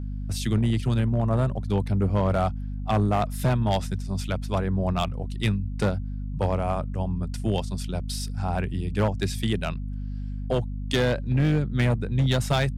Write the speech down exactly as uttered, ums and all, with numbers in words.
alltså tjugonio kronor i månaden, och då kan du höra alla fem avsnitt som släpps varje månad och inte bara de två som släpps här i gratisfeeden. Och eh, nu med nya sajten